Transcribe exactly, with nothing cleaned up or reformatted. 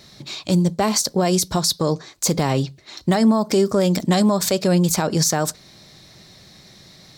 in the best ways possible today. No more Googling, no more figuring it out yourself.